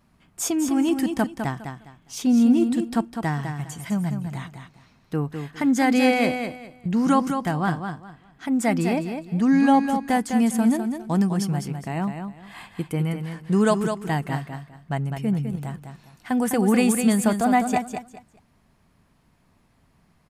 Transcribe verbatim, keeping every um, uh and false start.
친분이 두텁다, 신인이 두텁다 같이 사용합니다. 또 한자리에 눌어붙다와 한자리에 눌러붙다 중에서는 어느 것이 맞을까요? 이때는 눌어붙다가 맞는 표현입니다. 한 곳에 오래 있으면서 떠나지